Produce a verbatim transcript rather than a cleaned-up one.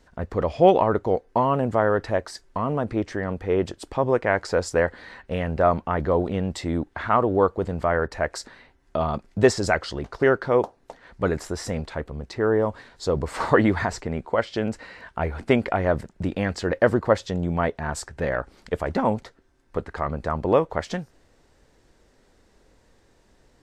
I put a whole article on Envirotex on my Patreon page. It's public access there, and um, I go into how to work with Envirotex. Uh, this is actually clear coat, but it's the same type of material. So before you ask any questions, I think I have the answer to every question you might ask there. If I don't, put the comment down below. Question?